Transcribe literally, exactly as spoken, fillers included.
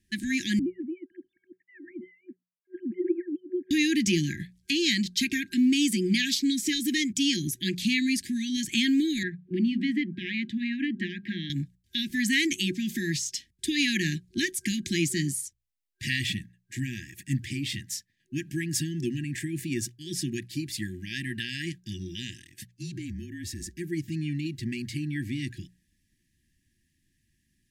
Delivery on new vehicles every day. Visit your local Toyota dealer and check out amazing national sales event deals on Camrys, Corollas, and more when you visit buy a toyota dot com. Offers end April first. Toyota, let's go places. Passion, drive, and patience. What brings home the winning trophy is also what keeps your ride or die alive. eBay Motors has everything you need to maintain your vehicle.